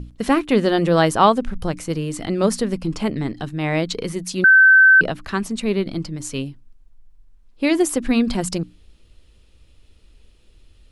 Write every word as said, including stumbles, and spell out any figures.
The factor that underlies all the perplexities and most of the contentment of marriage is its unity of concentrated intimacy. Here the supreme testing